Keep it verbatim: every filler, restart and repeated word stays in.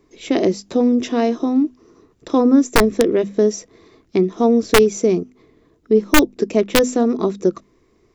such as Tung Chye Hong, Thomas Stamford Raffles and Hon Sui Sen. We hope to capture some of the